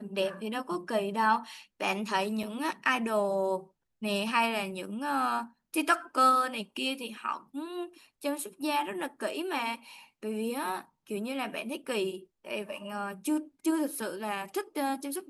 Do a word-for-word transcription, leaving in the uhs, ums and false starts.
đẹp thì đâu có kỳ đâu. Bạn thấy những á, idol nè hay là những ờ, TikToker này kia thì họ cũng chăm sóc da rất là kỹ mà. Bởi vì á kiểu như là bạn thấy kỳ tại bạn ờ, chưa chưa thực sự là thích ờ, chăm sóc